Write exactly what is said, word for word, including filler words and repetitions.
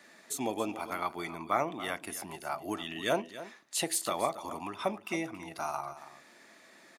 수목원 바다가 보이는 방 예약했습니다. 올 일 년 책사와 걸음을 함께 합니다.